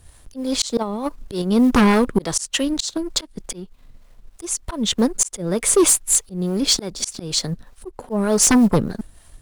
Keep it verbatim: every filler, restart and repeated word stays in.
English law being endowed with a strange longevity, this punishment still exists in English legislation for quarrelsome women.